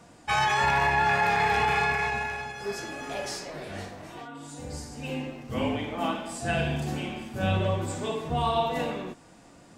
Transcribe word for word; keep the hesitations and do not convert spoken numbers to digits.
Going on seventeen fellows will fall in